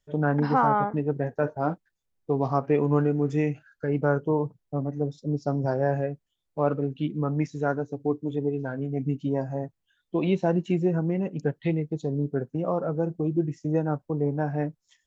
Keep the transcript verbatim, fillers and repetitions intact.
तो नानी के साथ हाँ। अपने जब रहता था, तो वहां पे उन्होंने मुझे कई बार तो अ, मतलब सम- समझाया है। और बल्कि मम्मी से ज्यादा सपोर्ट मुझे मेरी नानी ने भी किया है। तो ये सारी चीजें हमें ना इकट्ठे लेके चलनी पड़ती है, और अगर कोई भी डिसीजन आपको लेना है